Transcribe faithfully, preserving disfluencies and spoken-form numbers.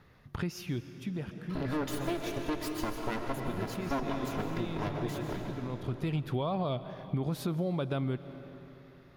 précieux tubercules de notre territoire. Nous recevons Madame